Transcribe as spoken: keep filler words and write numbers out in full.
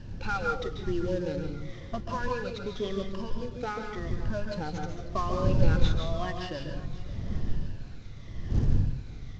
Power to free women, a party which became a potent factor in protest of the following national election.